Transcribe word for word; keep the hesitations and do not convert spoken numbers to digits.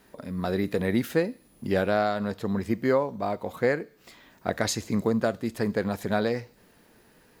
en Madrid-Tenerife, y ahora nuestro municipio va a acoger a casi cincuenta artistas internacionales